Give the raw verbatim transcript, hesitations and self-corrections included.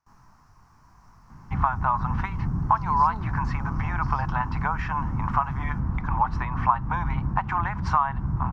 five thousand feet. On your right, you can see the beautiful Atlantic Ocean. In front of you, you can watch the in-flight movie. At your left side,